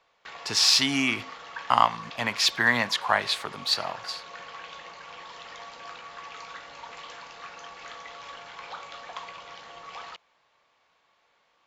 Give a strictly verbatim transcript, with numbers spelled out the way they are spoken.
to see um, and experience Christ for themselves.